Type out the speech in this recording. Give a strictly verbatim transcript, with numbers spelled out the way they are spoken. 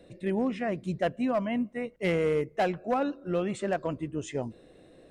distribuya equitativamente eh, tal cual lo dice la Constitución.